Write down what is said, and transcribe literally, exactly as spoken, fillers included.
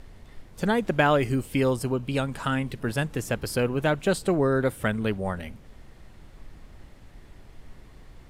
Tonight, the Ballyhoo feels it would be unkind to present this episode without just a word of friendly warning.